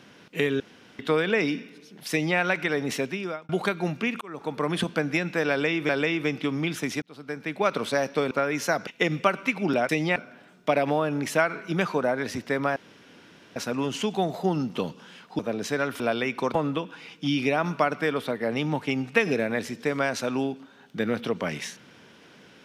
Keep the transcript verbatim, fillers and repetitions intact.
El proyecto de ley señala que la iniciativa busca cumplir con los compromisos pendientes de la ley, la ley veintiún mil seiscientos setenta y cuatro, o sea, esto del I S A P. En particular, señala para modernizar y mejorar el sistema de salud en su conjunto, fortalecer la ley Corfondo y gran parte de los organismos que integran el sistema de salud de nuestro país.